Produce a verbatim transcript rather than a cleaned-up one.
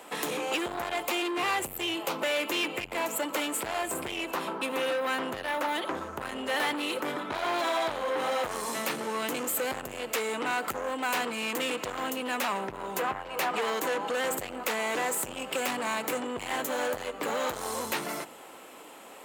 You are the thing I see, baby, pick up something, so sleep. You be the one that I want, one that I need. Oh, warning, Saturday, my cool, my name, me, don't need no more. You're the blessing that I seek and I can never let go.